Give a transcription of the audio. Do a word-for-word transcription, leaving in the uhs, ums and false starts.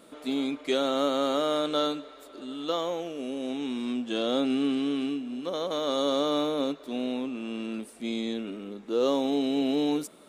كانت لهم جنات الفردوس